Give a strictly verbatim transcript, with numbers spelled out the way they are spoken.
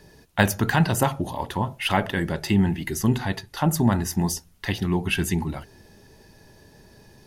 Als bekannter Sachbuchautor schreibt er über Themen wie Gesundheit, Transhumanismus, technologische Singularität.